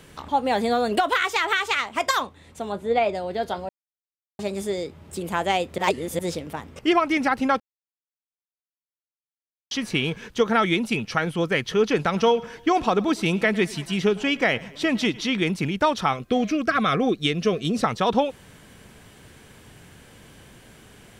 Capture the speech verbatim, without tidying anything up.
后面有听说说你给我趴下趴下还动什么之类的，我就转过去，发现就是警察在来指示嫌犯。一方店家听到事情，就看到远警穿梭在车阵当中，用跑的不行，干脆骑机车追赶，甚至支援警力到场，堵住大马路，严重影响交通。